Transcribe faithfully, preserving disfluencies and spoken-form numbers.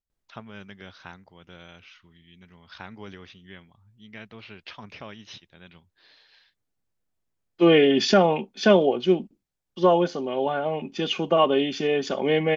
他们那个韩国的属于那种韩国流行乐嘛，应该都是唱跳一起的那种。对，像像我就不知道为什么，我好像接触到的一些小妹妹，